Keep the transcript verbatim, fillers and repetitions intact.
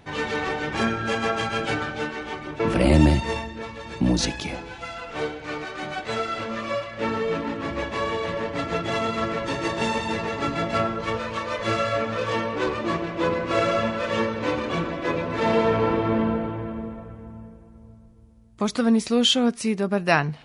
Vreme muzike. Poštovani slušaoci, dobar dan.